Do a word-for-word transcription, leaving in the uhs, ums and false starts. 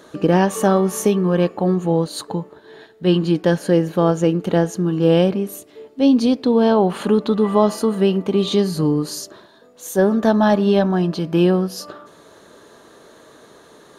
Graça ao Senhor é convosco, bendita sois vós entre as mulheres, bendito é o fruto do vosso ventre, Jesus. Santa Maria, Mãe de Deus,